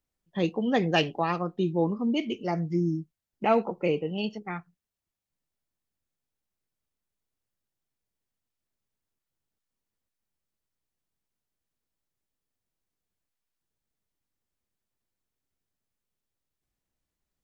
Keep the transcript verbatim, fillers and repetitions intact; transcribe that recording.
Thấy cũng rảnh rảnh quá, còn tí vốn không biết định làm gì. Đâu, cậu kể tớ nghe xem nào.